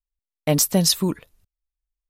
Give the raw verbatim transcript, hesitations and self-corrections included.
Anstandsfuld.